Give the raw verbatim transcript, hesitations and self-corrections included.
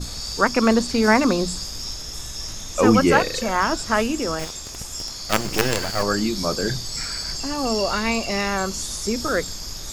recommend us to your enemies. So oh, what's yeah. up, Chaz? How you doing? I'm good. How are you, Mother? Oh, I am super excited.